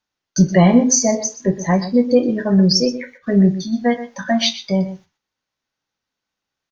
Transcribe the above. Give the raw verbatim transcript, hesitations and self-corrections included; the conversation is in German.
Die Band selbst bezeichnete ihre Musik „primitive Thrash Death“.